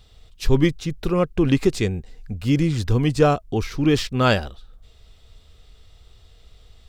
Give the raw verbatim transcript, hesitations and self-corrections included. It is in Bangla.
ছবির চিত্রনাট্য লিখেছেন গিরিশ ধমিজা ও সুরেশ নায়ার।